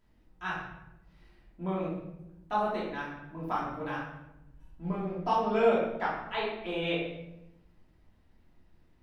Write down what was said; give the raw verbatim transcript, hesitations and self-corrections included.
อ่ะมึงตั้งสตินะมึงฟังกูนะมึงต้องเลิกกับไอ้เอ